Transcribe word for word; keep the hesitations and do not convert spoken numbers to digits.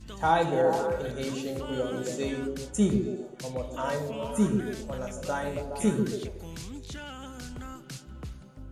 Tiger in Haitian Creole we say tigre. One more time, tigre. One last time, tigre.